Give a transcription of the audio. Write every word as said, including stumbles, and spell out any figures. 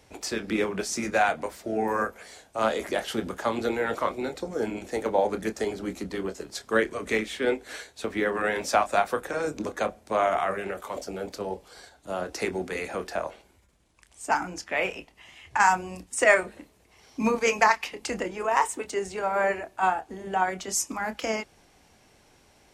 to be able to see that before uh, it actually becomes an Intercontinental, and think of all the good things we could do with it. It's a great location. So if you're ever in South Africa, look up uh, our Intercontinental uh, Table Bay Hotel. Sounds great. Um, so moving back to the U S, which is your uh, largest market,